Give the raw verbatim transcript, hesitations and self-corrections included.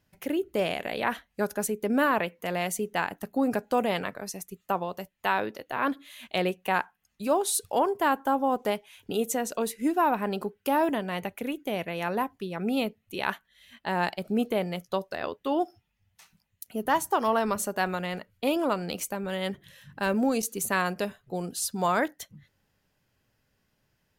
kriteerejä, jotka sitten määrittelee sitä, että kuinka todennäköisesti tavoite täytetään. Elikkä jos on tämä tavoite, niin itse asiassa olisi hyvä vähän niin kuin käydä näitä kriteerejä läpi ja miettiä, että miten ne toteutuu. Ja tästä on olemassa tämmöinen englanniksi tämmöinen muistisääntö kuin SMART.